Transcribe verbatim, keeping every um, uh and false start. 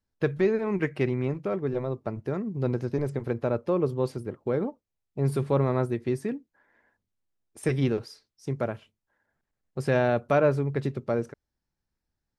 Te pide un requerimiento, algo llamado Panteón, donde te tienes que enfrentar a todos los bosses del juego en su forma más difícil, seguidos, sin parar. O sea, paras un cachito para descansar